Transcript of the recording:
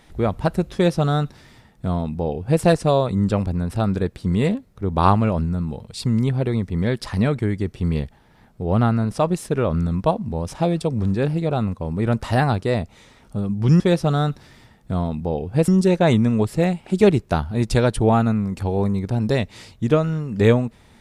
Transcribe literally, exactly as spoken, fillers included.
고요. 파트 투에서는 어, 뭐 회사에서 인정받는 사람들의 비밀, 그리고 마음을 얻는 뭐 심리 활용의 비밀, 자녀 교육의 비밀, 원하는 서비스를 얻는 법, 뭐 사회적 문제를 해결하는 거, 뭐 이런 다양하게 어, 문투에서는 어, 뭐 문제가 있는 곳에 해결이 있다. 제가 좋아하는 격언이기도 한데 이런 내용